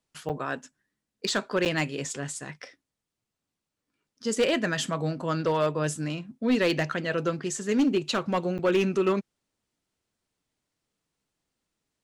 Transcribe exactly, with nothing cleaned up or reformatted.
fogad, és akkor én egész leszek. És ezért érdemes magunkon dolgozni. Újra ide kanyarodunk vissza, azért mindig csak magunkból indulunk,